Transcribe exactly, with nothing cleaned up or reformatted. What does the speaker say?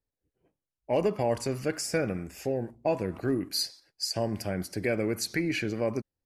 Other parts of Vexenum form other groups, sometimes together with species of other